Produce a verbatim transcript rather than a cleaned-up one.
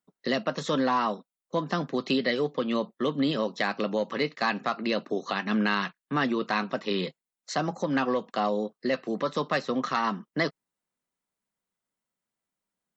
และประชาชนลาวพร้อมทั้งผู้ที่ได้อพยพหลบหนีออกจากระบบเผด็จการฝักเดียวผูกขาดอำนาจมาอยู่ต่างประเทศสมาคมนักรบเก่าและผู้ประสบภัยสงครามใน